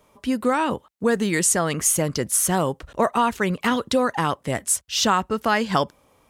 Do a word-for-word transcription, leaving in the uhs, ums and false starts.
you grow. Whether you're selling scented soap or offering outdoor outfits, Shopify helps